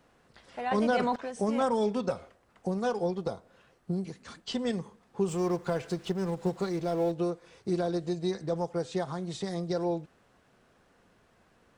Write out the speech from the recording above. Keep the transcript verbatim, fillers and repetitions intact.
Herhalde onlar, demokrasi... onlar oldu da, onlar oldu da kimin huzuru kaçtı, kimin hukuku ihlal oldu, ihlal edildi, demokrasiye hangisi engel oldu?